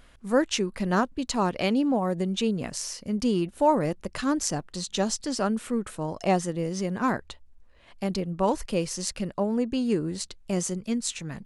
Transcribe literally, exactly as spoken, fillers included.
Virtue cannot be taught any more than genius. Indeed, for it the concept is just as unfruitful as it is in art, and in both cases can only be used as an instrument.